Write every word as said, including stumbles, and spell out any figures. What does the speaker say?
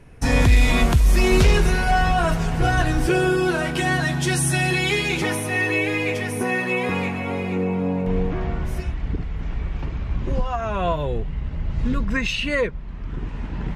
Feel the love running through like electricity. Wow! Look the ship!